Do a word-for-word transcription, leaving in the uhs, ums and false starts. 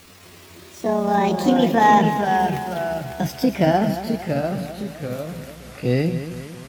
So I keep it for a sticker. Sticker. Sticker. Okay.